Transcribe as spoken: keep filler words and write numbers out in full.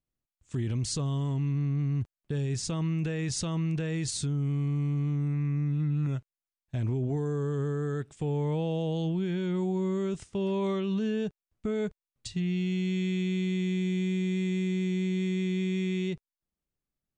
Freedom someday, someday, someday soon. And we'll work for all we're worth for liberty.